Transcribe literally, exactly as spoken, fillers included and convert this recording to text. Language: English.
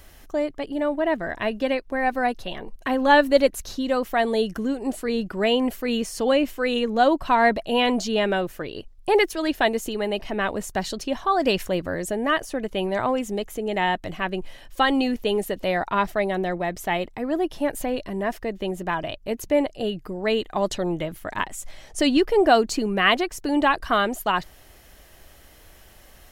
But, you know, whatever. I get it wherever I can. I love that it's keto-friendly, gluten-free, grain-free, soy-free, low-carb, and G M O-free. And it's really fun to see when they come out with specialty holiday flavors and that sort of thing. They're always mixing it up and having fun new things that they are offering on their website. I really can't say enough good things about it. It's been a great alternative for us. So you can go to magic spoon dot com slash